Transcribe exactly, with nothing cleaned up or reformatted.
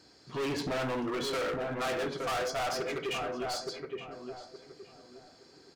Policeman on the reserve identifies as a traditionalist.